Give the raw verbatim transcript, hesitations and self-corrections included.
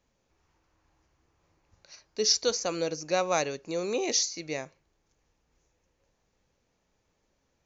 ты что со мной разговаривать не умеешь себя